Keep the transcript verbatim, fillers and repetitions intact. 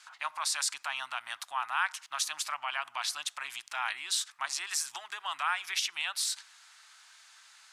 É um processo que está em andamento com a ANAC, nós temos trabalhado bastante para evitar isso, mas eles vão demandar investimentos